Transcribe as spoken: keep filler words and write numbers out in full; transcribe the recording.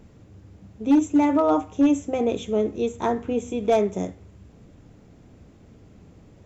This level of case management is unprecedented.